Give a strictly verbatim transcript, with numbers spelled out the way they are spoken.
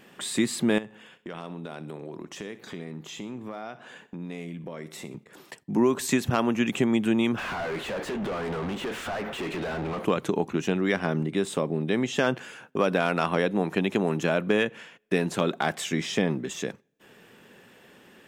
بروکسیسم یا همون دندون قروچه، کلنچینگ و نیل بایتینگ. بروکسیسم همون جوری که میدونیم حرکت داینامیک فکه که دندون‌ها تو حالت اوکلوژن روی همدیگه سابونده میشن و در نهایت ممکنه که منجر به دنتال اتریشن بشه.